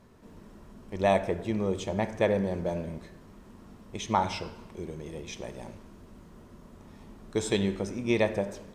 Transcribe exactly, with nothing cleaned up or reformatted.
hogy lelked gyümölcse megteremjen bennünk, és mások örömére is legyen. Köszönjük az ígéretet,